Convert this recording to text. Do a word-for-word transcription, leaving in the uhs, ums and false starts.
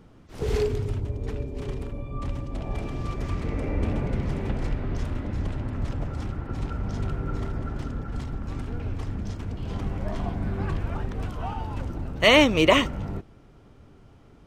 Eh, mirad.